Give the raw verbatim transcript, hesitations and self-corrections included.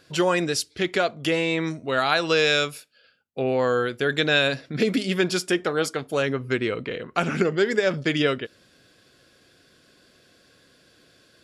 join this pickup game where I live, or they're going to maybe even just take the risk of playing a video game. I don't know. Maybe they have video games.